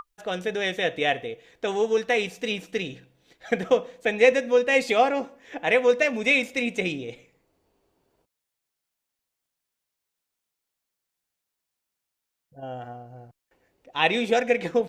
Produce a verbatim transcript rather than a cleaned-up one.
कौन से दो ऐसे हथियार थे, तो वो बोलता है स्त्री स्त्री। तो संजय दत्त बोलता है श्योर हो? अरे बोलता है मुझे स्त्री चाहिए। हाँ हाँ हाँ, आर यू श्योर करके वो